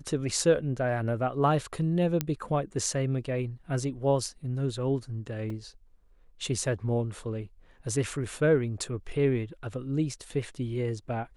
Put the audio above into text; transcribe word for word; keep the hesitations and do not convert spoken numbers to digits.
relatively certain, Diana, that life can never be quite the same again as it was in those olden days," she said mournfully, as if referring to a period of at least fifty years back.